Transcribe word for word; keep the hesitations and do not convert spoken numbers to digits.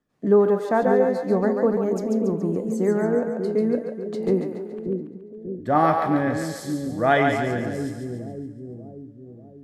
Lord of Shadows, your record against me will be zero two two. Darkness rises.